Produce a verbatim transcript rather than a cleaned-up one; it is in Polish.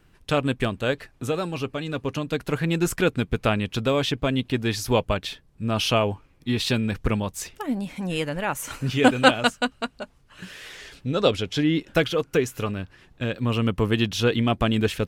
Czarny piątek. Zadam może pani na początek trochę niedyskretne pytanie. Czy dała się pani kiedyś złapać na szał jesiennych promocji? A nie, nie jeden raz. Nie jeden raz. No dobrze, czyli także od tej strony e, możemy powiedzieć, że i ma pani doświadczenie